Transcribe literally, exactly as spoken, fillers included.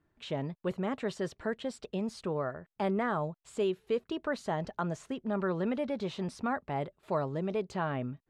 with mattresses purchased in-store. And now, save fifty percent on the Sleep Number limited edition smart bed for a limited time.